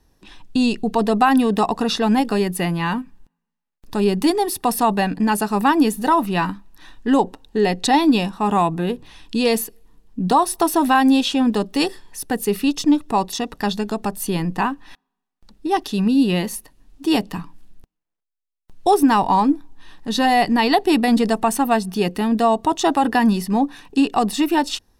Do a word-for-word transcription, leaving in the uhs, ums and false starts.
i upodobaniu do określonego jedzenia, to jedynym sposobem na zachowanie zdrowia lub leczenie choroby jest dostosowanie się do tych specyficznych potrzeb każdego pacjenta, jakimi jest dieta. Uznał on, że najlepiej będzie dopasować dietę do potrzeb organizmu i odżywiać